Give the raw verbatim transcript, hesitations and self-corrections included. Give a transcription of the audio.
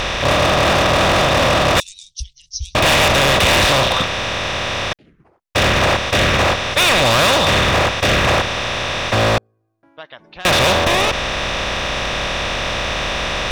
Meanwhile, back at the castle.